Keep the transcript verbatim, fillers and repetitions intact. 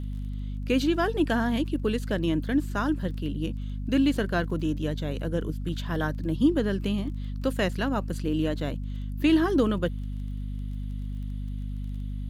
केजरीवाल ने कहा है कि पुलिस का नियंत्रण साल भर के लिए दिल्ली सरकार को दे दिया जाए। अगर उस बीच हालात नहीं बदलते हैं तो फैसला वापस ले लिया जाए। फिलहाल दोनों बच्चे